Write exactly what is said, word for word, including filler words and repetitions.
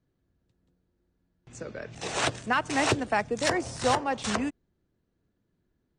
So good. Not to mention the fact that there is so much new